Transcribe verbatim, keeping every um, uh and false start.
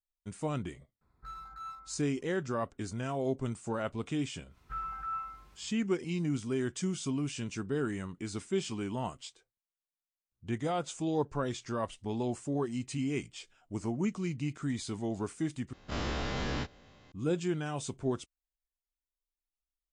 and funding. Say airdrop is now open for application. Shiba Inu's Layer two solution Tribarium is officially launched. DeGod's floor price drops below four E T H, with a weekly decrease of over fifty percent. Ledger now supports